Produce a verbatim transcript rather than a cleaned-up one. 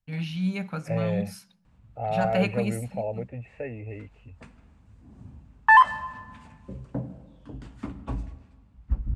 energia com as É. mãos. Já até Ah, já ouvi falar reconhecido. muito disso aí, Reiki.